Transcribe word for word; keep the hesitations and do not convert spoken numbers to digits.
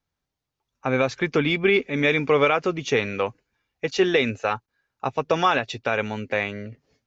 Aveva scritto libri e mi ha rimproverato dicendo: Eccellenza, ha fatto male accettare Montaigne.